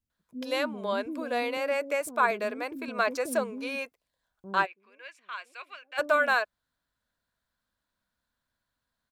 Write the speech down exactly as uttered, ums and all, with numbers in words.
कितलें मनभुलयणें रे तें स्पायडरमॅन फिल्माचें संगीत. आयकूनच हांसो फुलता तोंडार.